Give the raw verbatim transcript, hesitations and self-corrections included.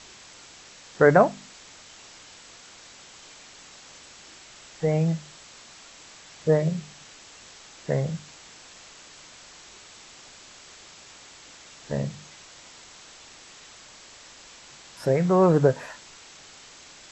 Perdão? Sim, sim, sim, sim. Sem dúvida.